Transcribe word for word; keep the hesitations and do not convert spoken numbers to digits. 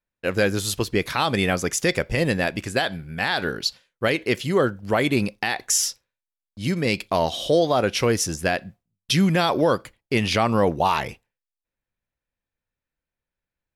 if this was supposed to be a comedy, and I was like, stick a pin in that because that matters, right? If you are writing X, you make a whole lot of choices that do not work in genre Y.